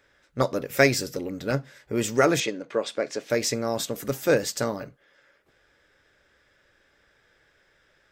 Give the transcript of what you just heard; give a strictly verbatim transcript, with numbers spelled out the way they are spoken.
Not that it phases the Londoner, who is relishing the prospect of facing Arsenal for the first time.